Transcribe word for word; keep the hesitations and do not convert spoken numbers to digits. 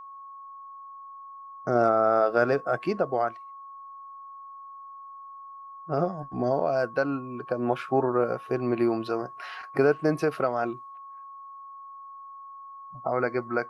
آه غالب اكيد ابو علي. اه ما هو ده اللي كان مشهور فيلم اليوم زمان. كده اتنين صفر يا معلم. احاول اجيب لك